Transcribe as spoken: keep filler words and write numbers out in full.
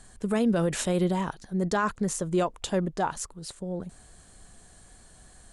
The rainbow had faded out, and the darkness of the October dusk was falling.